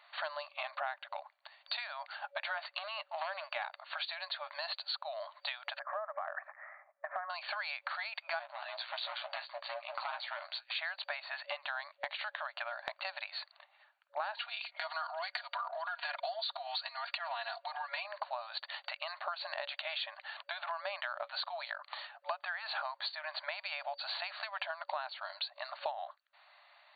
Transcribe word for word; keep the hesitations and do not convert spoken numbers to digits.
friendly, and practical. Two, address any learning gap for students who have missed school due to the coronavirus. And finally, three, create guidelines for social distancing in classrooms, shared spaces, and during extracurricular activities. Last week, Governor Roy Cooper ordered that all schools in North Carolina would remain closed to in-person education through the remainder of the school year. But there is hope students may be able to safely return to classrooms in the fall.